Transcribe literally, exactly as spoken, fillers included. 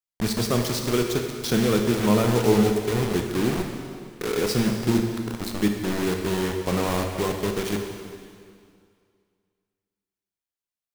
My jsme se tam přestěhovali před třemi lety z malého olomouckého bytu. Já jsem kluk z bytu, jako paneláku a to, takže